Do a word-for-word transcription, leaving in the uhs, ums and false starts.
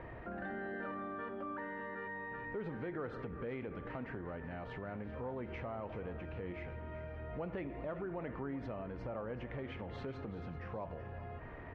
There's a vigorous debate in the country right now surrounding early childhood education. One thing everyone agrees on is that our educational system is in trouble.